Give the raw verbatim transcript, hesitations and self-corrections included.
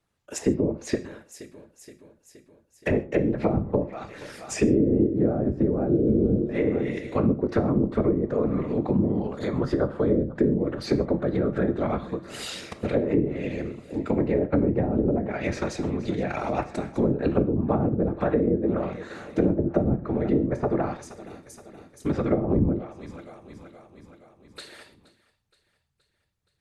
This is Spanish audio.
Sì, sí, sí, sí, sí, sí. Eh, eh, fa- fa- Sí, yo a veces igual eh, cuando escuchaba mucho reggaetón o como en música fuerte, bueno, si los compañeros de trabajo, eh, como que después me quedaba dando la cabeza, así como que ya basta con el retumbar de las paredes, de, los- de las ventanas, como que me saturaba, me saturaba, me saturaba, me saturaba muy mal, muy mal, muy mal, muy mal.